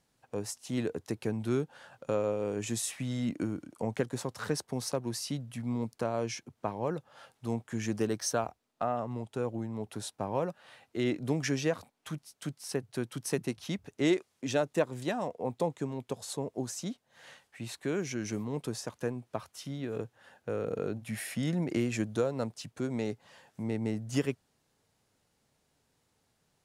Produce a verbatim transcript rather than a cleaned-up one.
euh, style Tekken deux. Euh, je suis euh, en quelque sorte responsable aussi du montage parole. Donc je délègue ça à un monteur ou une monteuse parole. Et donc je gère toute, toute, cette, toute cette équipe et j'interviens en, en tant que monteur son aussi, puisque je, je monte certaines parties euh, euh, du film et je donne un petit peu mes, mes, mes directives